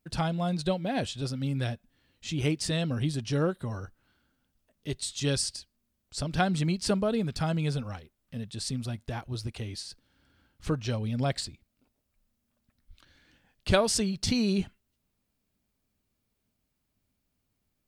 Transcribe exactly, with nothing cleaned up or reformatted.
timelines don't mesh. It doesn't mean that she hates him or he's a jerk, or it's just sometimes you meet somebody and the timing isn't right. And it just seems like that was the case for Joey and Lexi. Kelsey T